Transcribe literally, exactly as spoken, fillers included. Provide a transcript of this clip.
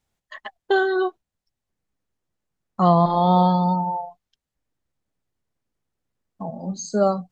哦，哦，是哦，